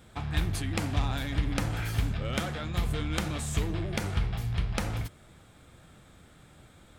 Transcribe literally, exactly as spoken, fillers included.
Empty mind, I got nothing in my soul.